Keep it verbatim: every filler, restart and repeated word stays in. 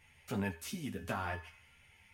från en tid där